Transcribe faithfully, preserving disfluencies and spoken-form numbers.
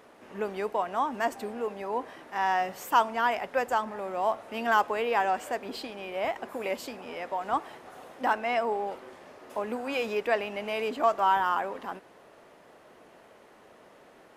လိုမျိုးပေါ့နော် must do လိုမျိုးအဲဆောင်ရတဲ့အတွက်ကြောင့်မလို့တော့မင်္ဂလာပွဲတွေကတော့ဆက်ပြီးရှိနေတယ်အခုလည်းရှိနေတယ်ပေါ့နော်ဒါမဲ့ဟိုဟိုလူဦးရေအရေးအတွက်လေးနည်းနည်းလေးရော့သွားတာတို့ဒါ